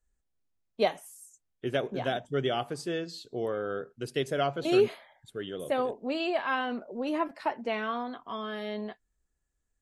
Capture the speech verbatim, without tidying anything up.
Yes. Is that yeah. that's where the office is, or the stateside office, we, or that's where you're located? So we um we have cut down on